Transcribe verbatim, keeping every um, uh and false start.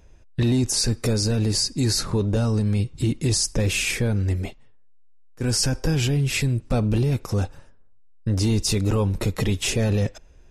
Лица казались исхудалыми и истощенными. Красота женщин поблекла. Дети громко кричали,